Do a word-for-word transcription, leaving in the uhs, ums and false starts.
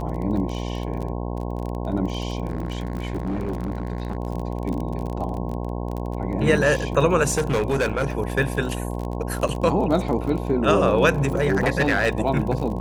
معينة مش أنا مش مش مش في دماغي وممكن تتحط تضيف الطعم حاجة أنا هي مش الأ- طالما الاساسيات موجوده، الملح والفلفل هو خلاص. ملح وفلفل اه ودي في اي حاجه تانية وبصل. عادي. طبعا البصل